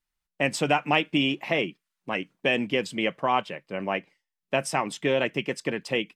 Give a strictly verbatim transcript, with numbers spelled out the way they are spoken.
And so that might be, hey, like Ben gives me a project and I'm like, that sounds good. I think it's going to take